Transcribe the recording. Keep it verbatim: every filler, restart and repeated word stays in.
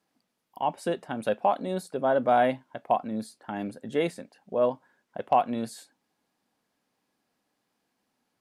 Opposite times hypotenuse divided by hypotenuse times adjacent. Well, hypotenuse